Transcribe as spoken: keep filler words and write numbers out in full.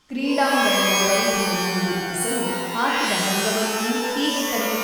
ಕ್ರೀಡಾಂಗಣದ